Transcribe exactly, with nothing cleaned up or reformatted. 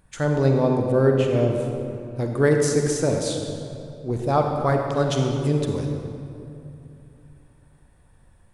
trembling on the verge of a great success without quite plunging into it.